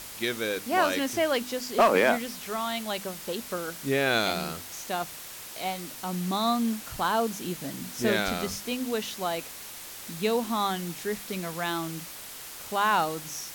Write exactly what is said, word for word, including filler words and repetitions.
give it. Yeah, like, I was gonna say like just oh, yeah. you're just drawing like a vapor. Yeah. And stuff, and among clouds even. So yeah. to distinguish like Johann drifting around clouds